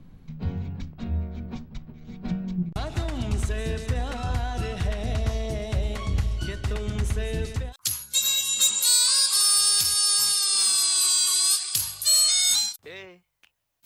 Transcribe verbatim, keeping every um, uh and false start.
तुमसे प्यार है कि तुमसे प्यार